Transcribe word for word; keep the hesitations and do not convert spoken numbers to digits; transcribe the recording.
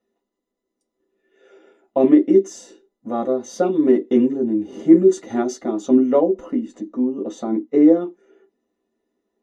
Og med et var der sammen med englen en himmelsk hersker, som lovpriste Gud og sang ære